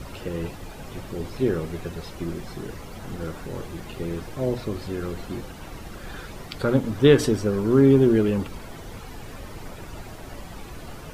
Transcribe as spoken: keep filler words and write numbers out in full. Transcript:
k equals zero because the speed is zero. And therefore, E k is also zero here. So I think this is a really, really important